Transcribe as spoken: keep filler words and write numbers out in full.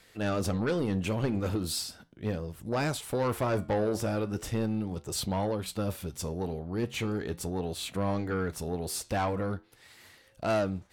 Now, as I'm really enjoying those, you know, last four or five bowls out of the tin with the smaller stuff, it's a little richer, it's a little stronger, it's a little stouter. Um,